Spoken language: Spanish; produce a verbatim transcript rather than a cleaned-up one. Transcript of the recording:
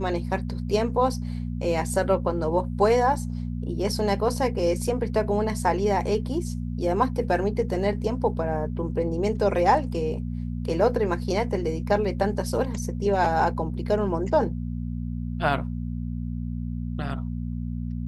manejar tus tiempos, eh, hacerlo cuando vos puedas, y es una cosa que siempre está como una salida X, y además te permite tener tiempo para tu emprendimiento real, que, que el otro, imagínate, el dedicarle tantas horas se te iba a complicar un montón. Claro, claro.